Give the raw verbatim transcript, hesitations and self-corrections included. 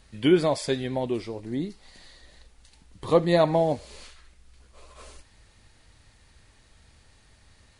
deux enseignements d'aujourd'hui. Premièrement,